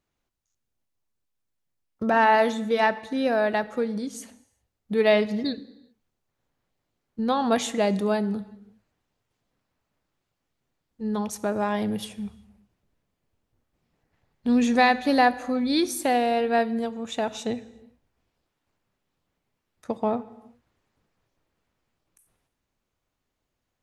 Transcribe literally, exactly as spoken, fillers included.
Bah, je vais appeler euh, la police de la ville. Non, moi je suis la douane. Non, c'est pas pareil, monsieur. Donc je vais appeler la police, elle va venir vous chercher. Pourquoi?